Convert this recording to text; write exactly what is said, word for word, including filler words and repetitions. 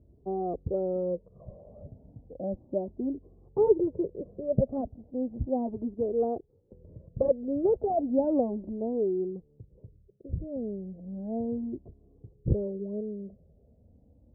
uh, for a second. As you can see at the top of the screen, this guy is getting a lot. But look at Yellow's name. Hmm, right. The one